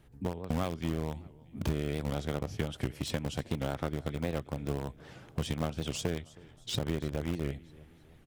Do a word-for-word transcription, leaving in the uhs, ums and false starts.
Un audio de unhas grabacións que fixemos aquí na Radio Calimera cando os irmáns de Xosé, Xavier e Davide